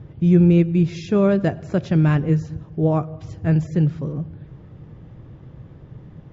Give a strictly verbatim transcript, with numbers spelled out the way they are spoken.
you may be sure that such a man is warped and sinful.